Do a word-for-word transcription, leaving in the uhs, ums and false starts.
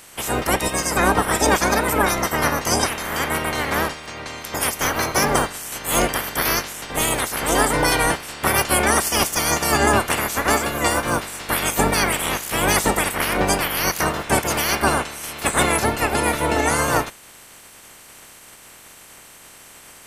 Es un pepino de globo. Oye, no saldremos volando con la botella. No, no, no, no, no. La está aguantando el papá de los amigos humanos para que no se salga el globo. Pero solo es un globo. Parece una berenjena súper grande, naranja, un pepinaco. No, no es un pepino, es un globo.